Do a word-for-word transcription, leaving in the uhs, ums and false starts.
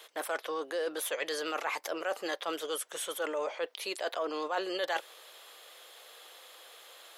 نفرت وجاء بالسعودية زمن راحت أمرتنا توم زجاج كسوز الله وحتيت أتأون موبايل ندر